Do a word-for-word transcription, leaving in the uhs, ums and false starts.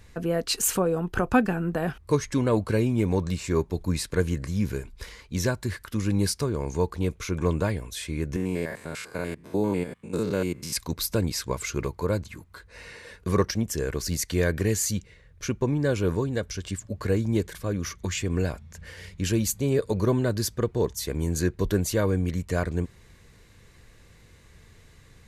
swoją propagandę. Kościół na Ukrainie modli się o pokój sprawiedliwy i za tych, którzy nie stoją w oknie, przyglądając się jedynie, jak nasz kraj płonie, dodaje biskup Stanisław Szyroko-Radiuk. W rocznicę rosyjskiej agresji przypomina, że wojna przeciw Ukrainie trwa już osiem lat i że istnieje ogromna dysproporcja między potencjałem militarnym